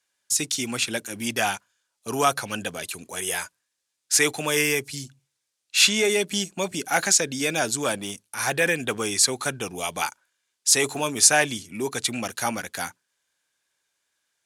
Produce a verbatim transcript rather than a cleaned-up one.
suke mashi laƙabi da ruwa kamar da bakin ƙwarya. Sai kuma yayyafi. Shi yayyafi mafi akasari yana zuwa ne a hadarin da bai saukar da ruwa ba. Sai kuma misali lokacin marka-marka.